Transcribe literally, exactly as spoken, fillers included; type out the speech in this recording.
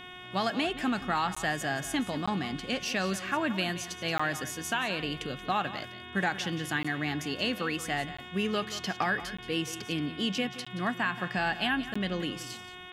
While it may come across as a simple moment, it shows how advanced they are as a society to have thought of it. Production designer Ramsey Avery said, "We looked to art based in Egypt, North Africa, and the Middle East.